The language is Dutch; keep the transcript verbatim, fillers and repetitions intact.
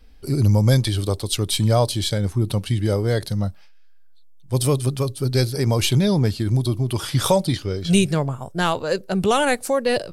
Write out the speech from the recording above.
in een moment is of dat dat soort signaaltjes zijn of hoe dat dan precies bij jou werkte. Maar wat, wat, wat, wat, wat deed het emotioneel met je? Het moet, het moet toch gigantisch geweest zijn? Niet normaal. Nou, een belangrijk voordeel,